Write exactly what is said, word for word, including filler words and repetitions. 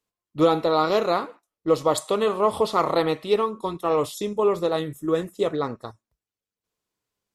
Durante la guerra, los Bastones Rojos arremetieron contra los símbolos de la influencia blanca.